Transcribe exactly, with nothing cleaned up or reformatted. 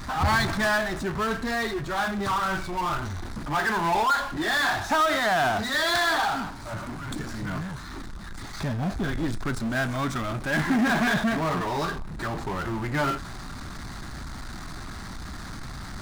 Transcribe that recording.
Alright, Ken, it's your birthday. You're driving the R S one. Am I going to roll it? Yes. Hell yeah. Yeah. Ken, I feel like you just put some mad mojo out there. You want to roll it? Go for it. Ooh, we got it.